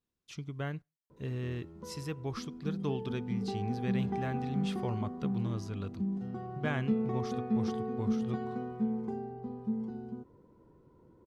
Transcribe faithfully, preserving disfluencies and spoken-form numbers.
Çünkü ben e, size boşlukları doldurabileceğiniz ve renklendirilmiş formatta bunu hazırladım. Ben boşluk boşluk boşluk